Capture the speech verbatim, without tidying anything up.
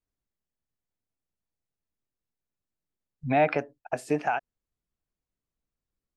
ما كانت حسيتها.